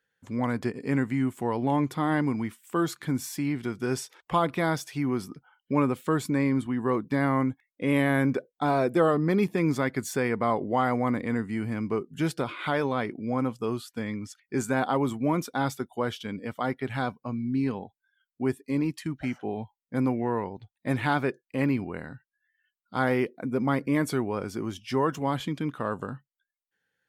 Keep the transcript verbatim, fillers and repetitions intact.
I've wanted to interview for a long time. When we first conceived of this podcast, he was one of the first names we wrote down. And uh, there are many things I could say about why I want to interview him, but just to highlight one of those things is that I was once asked a question if I could have a meal with any two people in the world and have it anywhere. I the, my answer was it was George Washington Carver